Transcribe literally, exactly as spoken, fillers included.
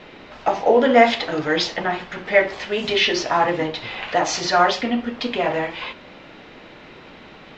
of all the leftovers, and I've prepared three dishes out of it that Cesar's going to put together.